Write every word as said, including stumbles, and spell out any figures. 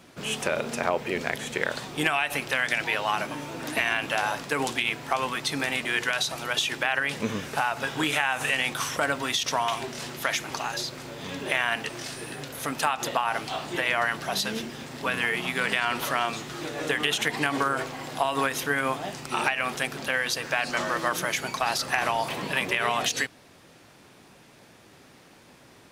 to, to help you next year? You know, I think there are going to be a lot of them, and uh, there will be probably too many to address on the rest of your battery, mm-hmm. uh, but we have an incredibly strong freshman class, and from top to bottom, they are impressive. Whether you go down from their district number all the way through, I don't think that there is a bad member of our freshman class at all. I think they are all extremely